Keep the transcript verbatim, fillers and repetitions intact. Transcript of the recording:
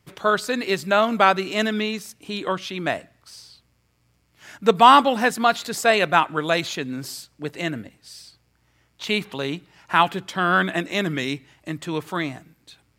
person is known by the enemies he or she makes. The Bible has much to say about relations with enemies, chiefly how to turn an enemy into a friend.